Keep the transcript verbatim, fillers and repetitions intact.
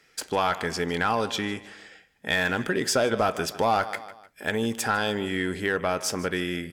This block is immunology, and I'm pretty excited about this block. Anytime you hear about somebody